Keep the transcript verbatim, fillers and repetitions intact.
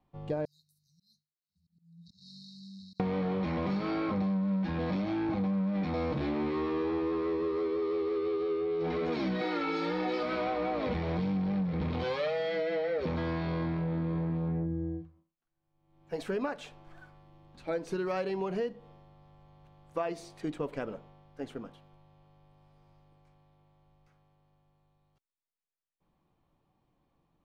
Guys. Thanks very much. Tone set at eighteen watt head, Vase two twelve cabinet. Thanks very much.